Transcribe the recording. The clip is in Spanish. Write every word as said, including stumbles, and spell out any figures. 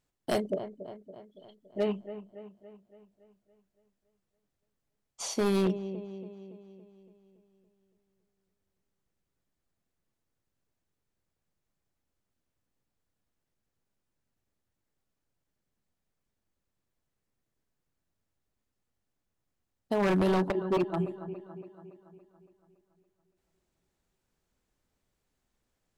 Ent- Sí, se vuelve loco el clima.